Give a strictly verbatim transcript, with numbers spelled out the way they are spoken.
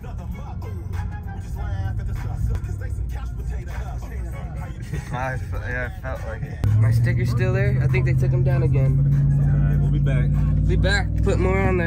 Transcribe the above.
I, yeah, I felt like it. My sticker's still there. I think they took them down again. Alright, we'll be back. Be back. Put more on there.